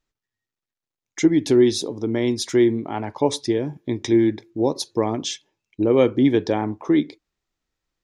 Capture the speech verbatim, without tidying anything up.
Tributaries of the main stream Anacostia include Watts Branch, Lower Beaver Dam Creek.